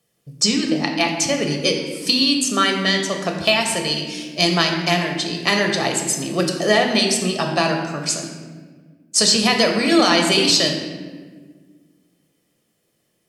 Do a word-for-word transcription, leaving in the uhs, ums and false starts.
do that activity. It feeds my mental capacity and my energy, energizes me, which that makes me a better person. So she had that realization